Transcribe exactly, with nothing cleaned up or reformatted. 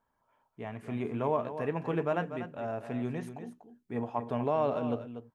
يعني في اليو... اللي هو تقريبا كل بلد بيبقى في اليونسكو بيبقوا حاطين لها ال